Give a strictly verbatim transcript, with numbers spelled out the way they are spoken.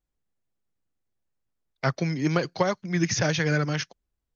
A comi... Qual é a comida que você acha que a galera mais come?